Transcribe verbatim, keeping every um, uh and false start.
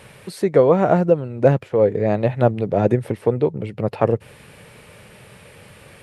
بصي جوها اهدى من دهب شويه، يعني احنا بنبقى قاعدين في الفندق مش بنتحرك.